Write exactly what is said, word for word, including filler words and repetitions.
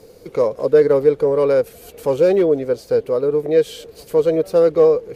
Tylko odegrał wielką rolę w tworzeniu uniwersytetu, ale również w stworzeniu całego